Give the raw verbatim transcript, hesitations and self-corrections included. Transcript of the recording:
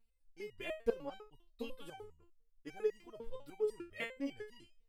এই ব্যাগটার মান অত্যন্ত জঘন্য। এখানে কি কোনো ভদ্রগোছের ব্যাগ নেই নাকি?